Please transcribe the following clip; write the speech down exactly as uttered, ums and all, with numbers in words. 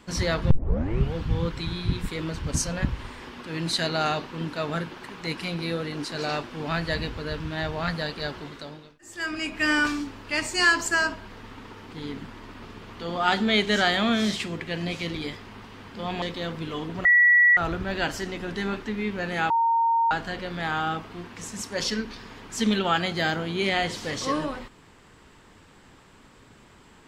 से आपको वो बहुत ही फेमस पर्सन है, तो इंशाल्लाह आप उनका वर्क देखेंगे और इंशाल्लाह आपको वहाँ जाके पता, मैं वहाँ जाके आपको बताऊँगा। अस्सलाम वालेकुम, कैसे हैं आप सब? ठीक, तो आज मैं इधर आया हूँ शूट करने के लिए, तो हम क्या व्लॉग बना लो। मैं घर से निकलते वक्त भी मैंने आप कहा था कि मैं आपको किसी स्पेशल से मिलवाने जा रहा हूँ, ये है स्पेशल।